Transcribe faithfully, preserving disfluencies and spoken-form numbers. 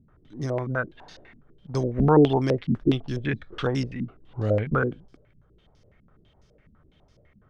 you know, that the world will make you think you're just crazy. Right. But